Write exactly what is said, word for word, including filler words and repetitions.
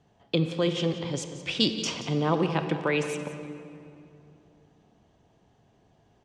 Inflation has peaked, and now we have to brace